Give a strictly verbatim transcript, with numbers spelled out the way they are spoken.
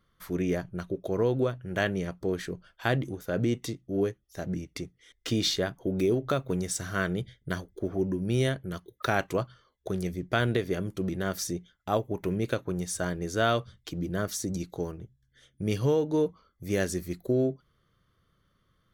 furia na kukorogwa ndani ya posho hadi uthabiti uwe thabiti. Kisha hugeuka kwenye sahani na kuhudumia na kukatwa kwenye vipande vya mtu binafsi au kutumika kwenye sahani zao kibinafsi jikoni. Mihogo, viazi vikuu